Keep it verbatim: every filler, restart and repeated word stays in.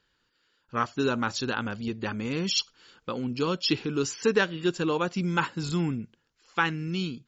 رفته در مسجد اموی دمشق و اونجا چهل و سه دقیقه تلاوتی محزون، فنی